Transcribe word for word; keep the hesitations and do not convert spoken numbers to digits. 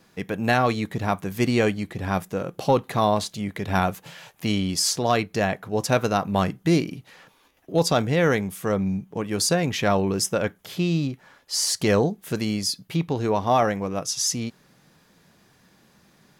But now you could have the video, you could have the podcast, you could have the slide deck, whatever that might be. What I'm hearing from what you're saying, Shaul, is that a key skill for these people who are hiring, whether that's a C